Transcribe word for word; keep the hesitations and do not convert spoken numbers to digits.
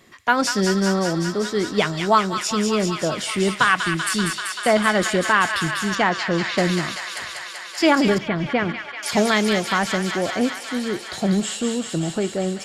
当时呢，我们都是仰望青燕的学霸笔记，在他的学霸笔记下求生啊，这样的想象从来没有发生过。哎，就是童书怎么会跟